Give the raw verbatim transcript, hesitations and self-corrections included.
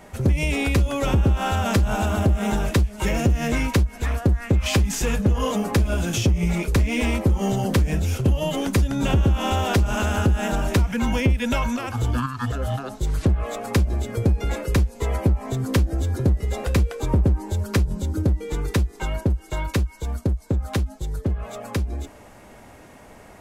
Me right, yeah. She said no, cause she ain't going home tonight. I've been waiting all night.